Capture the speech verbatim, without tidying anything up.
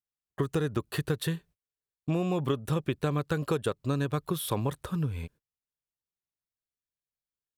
ପ୍ରକୃତରେ ଦୁଃଖିତ ଯେ ମୁଁ ମୋ ବୃଦ୍ଧ ପିତାମାତାଙ୍କ ଯତ୍ନ ନେବାକୁ ସମର୍ଥ ନୁହେଁ।